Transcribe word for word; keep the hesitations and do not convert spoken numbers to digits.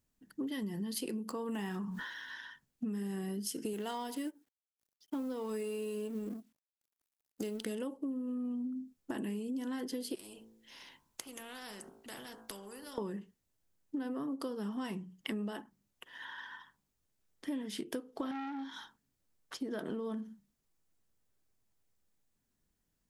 Cũng chả nhắn cho chị một câu nào, mà chị thì lo chứ. Xong rồi đến cái lúc bạn ấy nhắn lại cho chị thì nó là đã là tối rồi, nói mỗi một câu giáo hoảnh em bận. Thế là chị tức quá, chị giận luôn.